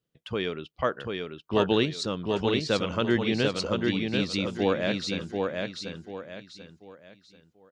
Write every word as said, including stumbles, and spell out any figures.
Toyota's partner. Toyota's globally, Toyota's some globally twenty-seven hundred units of the E Z four X and four X and four X and four X and four X.